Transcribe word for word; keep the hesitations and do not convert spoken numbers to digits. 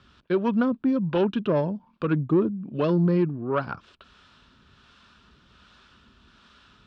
It will not be a boat at all, but a good, well-made raft.